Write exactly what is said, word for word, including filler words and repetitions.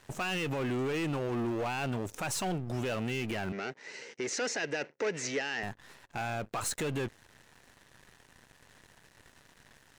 faire évoluer nos lois, nos façons de gouverner également. Et ça, ça date pas d'hier, euh, parce que depuis